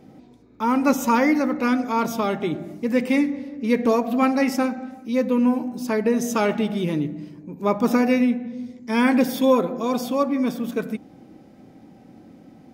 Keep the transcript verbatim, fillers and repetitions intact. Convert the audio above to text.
On the side of tongue are salty. ये देखें ये टॉप जबान का हिस्सा, ये दोनों साइडें साल्टी की हैं जी। वापस आ जाए जी। एंड सोर, और सोर भी महसूस करती